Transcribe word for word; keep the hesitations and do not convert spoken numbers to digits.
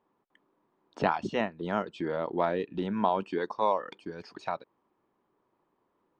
甲线鳞耳蕨为鳞毛蕨科耳蕨属下的一个种。